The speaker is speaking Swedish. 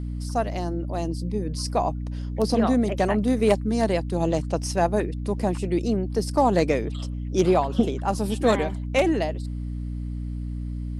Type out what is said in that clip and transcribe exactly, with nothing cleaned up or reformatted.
en och ens budskap. Och som ja, du Mickan, om du vet med dig att du har lätt att sväva ut, då kanske du inte ska lägga ut i realtid. Alltså förstår Nej. du? Eller